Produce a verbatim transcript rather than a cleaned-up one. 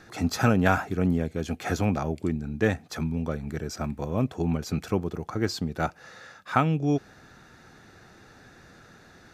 괜찮으냐 이런 이야기가 좀 계속 나오고 있는데 전문가 연결해서 한번 도움 말씀 들어보도록 하겠습니다. 한국